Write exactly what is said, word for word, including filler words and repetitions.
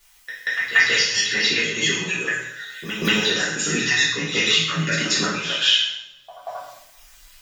L'espècie és omnívora, menja tant fruites com peix com petits mamífers.